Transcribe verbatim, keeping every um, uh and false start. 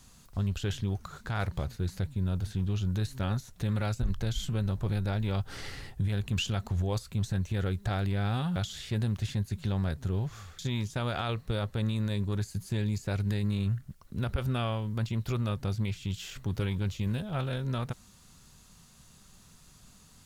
Oni przeszli łuk Karpat, to jest taki no, dosyć duży dystans. Tym razem też będą opowiadali o wielkim szlaku włoskim Sentiero Italia, aż siedem tysięcy kilometrów, czyli całe Alpy, Apeniny, góry Sycylii, Sardynii. Na pewno będzie im trudno to zmieścić w półtorej godziny, ale no